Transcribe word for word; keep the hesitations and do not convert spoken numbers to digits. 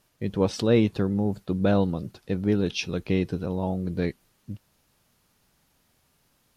It was later moved to Belmont, a village located along the